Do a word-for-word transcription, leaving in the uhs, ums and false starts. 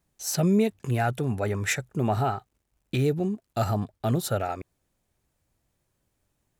सम्यक् ज्ञातुं वयं शक्नुमः एवम् अहम् अनुसरामि